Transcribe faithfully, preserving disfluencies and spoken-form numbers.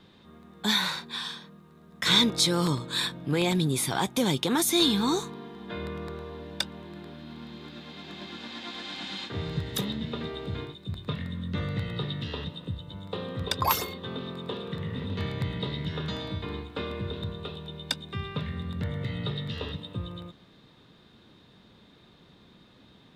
艦長、むやみに触ってはいけませんよ。